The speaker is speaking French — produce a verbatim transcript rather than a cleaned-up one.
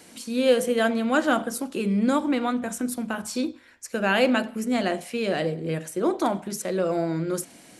Puis euh, ces derniers mois, j'ai l'impression qu'énormément de personnes sont parties. Parce que pareil, ma cousine, elle a fait, elle est elle est restée longtemps en plus, elle en Australie.